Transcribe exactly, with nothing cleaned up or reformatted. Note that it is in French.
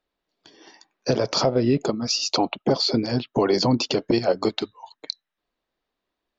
Elle a travaillé comme assistante personnelle pour les handicapés à Göteborg.